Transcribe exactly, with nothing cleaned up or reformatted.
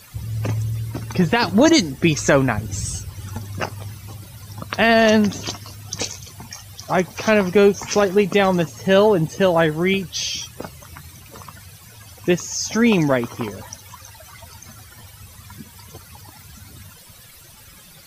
Because that wouldn't be so nice. And I kind of go slightly down this hill until I reach this stream right here.